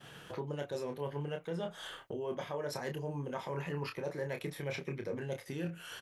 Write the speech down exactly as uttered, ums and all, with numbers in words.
مطلوب منك كذا وانت مطلوب منك كذا، وبحاول اساعدهم، بنحاول نحل المشكلات، لان اكيد في مشاكل بتقابلنا كتير.